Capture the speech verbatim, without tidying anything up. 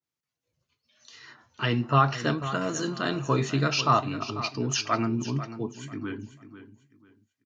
Einparkrempler sind ein häufiger Schaden an Stoßstangen und Kotflügeln.